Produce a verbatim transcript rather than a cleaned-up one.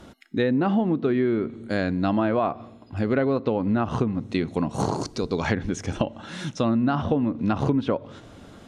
でナホムという、えー、名前はヘブライ語だとナフムっていうこのフーって音が入るんですけど、そのナホムナフム書